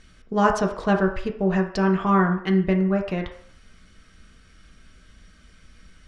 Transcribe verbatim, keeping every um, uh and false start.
Lots of clever people have done harm and been wicked.